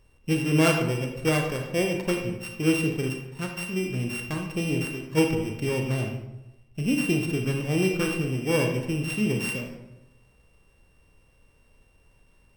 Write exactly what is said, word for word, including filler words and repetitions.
His remarkable that throughout their whole acquaintance, Ulysses was absolutely and spontaneously open with the old man, and he seems to have been the only person in the world with whom she was so.